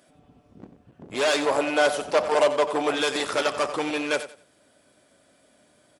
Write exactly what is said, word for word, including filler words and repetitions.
يا أيها الناس اتقوا ربكم الذي خلقكم من نفس